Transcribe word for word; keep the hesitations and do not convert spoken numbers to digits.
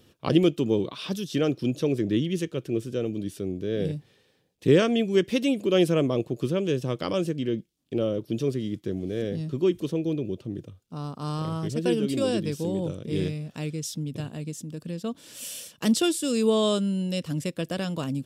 아니면 또 뭐 아주 진한 군청색 네이비색 같은 거 쓰지 않은 분도 있었는데 네. 대한민국에 패딩 입고 다니는 사람 많고 그 사람들이 다 까만색이나 군청색이기 때문에 네. 그거 입고 선거운동 못합니다. 아, 아 네, 색깔 좀 튀어야 되고. 예, 예, 알겠습니다. 알겠습니다. 그래서 안철수 의원의 당 색깔 따라한 거 아니고